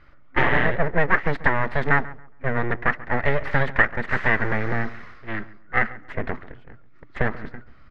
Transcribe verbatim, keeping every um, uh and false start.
My back is daughter's not here on the back, or eight size backwards for seven, yeah. Ah, two doctors, yeah. Two doctors.